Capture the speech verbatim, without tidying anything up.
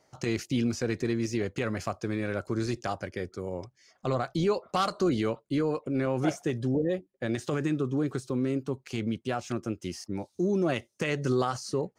film, serie televisive. Piero mi ha fatto venire la curiosità perché ha detto allora io parto io io ne ho viste due, eh, ne sto vedendo due in questo momento che mi piacciono tantissimo. Uno è Ted Lasso,